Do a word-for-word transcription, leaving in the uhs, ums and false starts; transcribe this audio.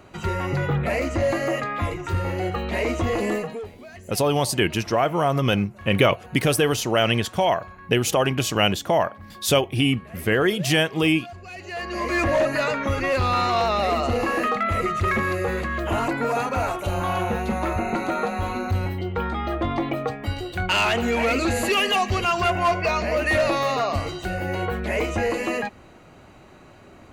That's all he wants to do. Just drive around them and, and go. Because they were surrounding his car. They were starting to surround his car. So he very gently...